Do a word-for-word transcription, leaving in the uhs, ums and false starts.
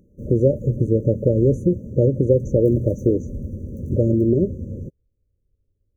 kuza okuzuka kwa Yesu bari kuza kusaba mu kasheeshe bwanyuma